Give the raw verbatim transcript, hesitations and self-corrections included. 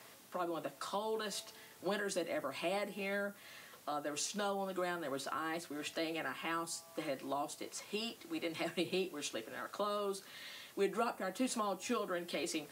probably one of the coldest winters they'd ever had here. Uh, there was snow on the ground, there was ice. We were staying in a house that had lost its heat. We didn't have any heat, we were sleeping in our clothes. We had dropped our two small children, Casey and